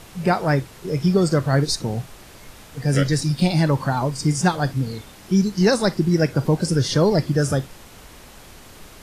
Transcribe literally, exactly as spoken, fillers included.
got like, like he goes to a private school because right. he just he can't handle crowds. He's not like me. He he does like to be like the focus of the show. Like he does like